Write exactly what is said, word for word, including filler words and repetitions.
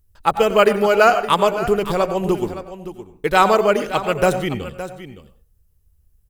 আপনার বাড়ির ময়লা আমার উঠোনে ফেলা বন্ধ করুন। এটা আমার বাড়ি, আপনার ডাস্টবিন নয়।